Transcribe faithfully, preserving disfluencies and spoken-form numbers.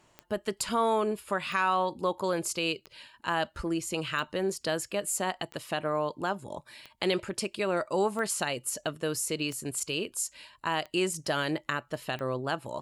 But the tone for how local and state uh, policing happens does get set at the federal level. And in particular, oversights of those cities and states uh, is done at the federal level.